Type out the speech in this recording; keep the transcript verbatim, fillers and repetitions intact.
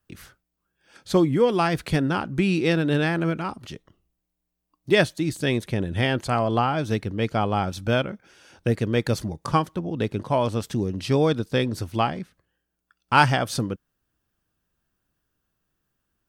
So your life cannot be in an inanimate object. Yes, these things can enhance our lives. They can make our lives better. They can make us more comfortable. They can cause us to enjoy the things of life. I have some